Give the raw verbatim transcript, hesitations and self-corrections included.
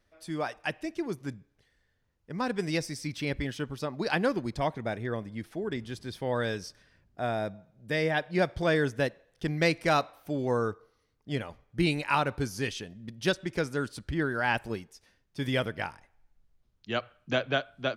To I, I think it was the it might have been the S E C championship or something. We, I know that we talked about it here on the U forty, just as far as uh, they have you have players that can make up for, you know, being out of position just because they're superior athletes to the other guy. Yep, that that that